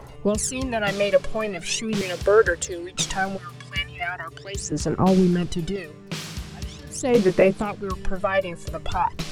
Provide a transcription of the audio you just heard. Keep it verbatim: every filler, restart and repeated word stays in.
Well, seeing that I made a point of shooting a bird or two each time we were planning out our places and all we meant to do, I should say that they thought we were providing for the pot.